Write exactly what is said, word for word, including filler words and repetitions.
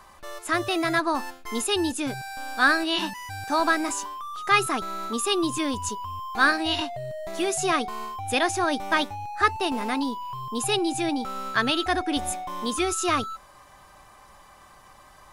さんてんななご にせんにじゅう ワンエー 登板なし非開催にせんにじゅういち ワンエー きゅうしあいゼロしょういっぱい はちてんななに にせんにじゅうに アメリカ独立にじゅうしあい